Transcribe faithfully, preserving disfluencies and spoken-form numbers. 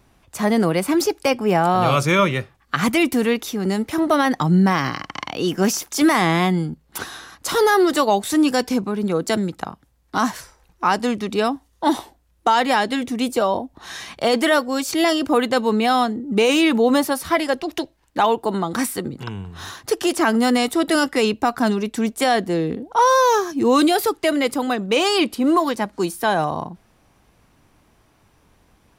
저는 올해 삼십 대고요. 안녕하세요. 예. 아들 둘을 키우는 평범한 엄마. 이거 쉽지만 천하무적 억순이가 돼버린 여자입니다. 아휴, 아들 둘이요? 어, 말이 아들 둘이죠. 애들하고 신랑이 버리다 보면 매일 몸에서 살이가 뚝뚝 나올 것만 같습니다. 음. 특히 작년에 초등학교에 입학한 우리 둘째 아들. 아, 요 녀석 때문에 정말 매일 뒷목을 잡고 있어요.